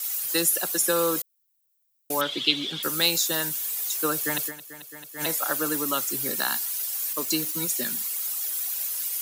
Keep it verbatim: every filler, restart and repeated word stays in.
this episode, or if it gave you information, you feel like you're in a, you're in a, you're in a, you're in a, I really would love to hear that. Hope to hear from you soon.